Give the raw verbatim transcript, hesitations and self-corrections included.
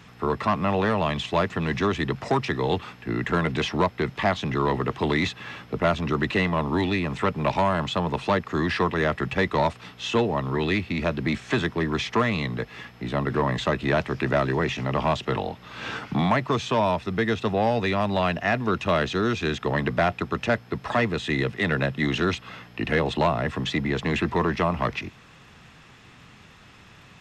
for a Continental Airlines flight from New Jersey to Portugal to turn a disruptive passenger over to police. The passenger became unruly and threatened to harm some of the flight crew shortly after takeoff. So unruly, he had to be physically restrained. He's undergoing psychiatric evaluation at a hospital. Microsoft, the biggest of all the online advertisers, is going to bat to protect the privacy of Internet users. Details live from C B S News reporter John Hartshey.